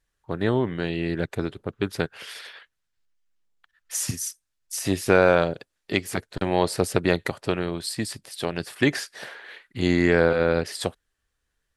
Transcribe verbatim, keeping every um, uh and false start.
connais, oui, mais la Casa de Papel, ça, c'est, c'est ça, exactement ça, ça a bien cartonné aussi. C'était sur Netflix et euh, c'est sur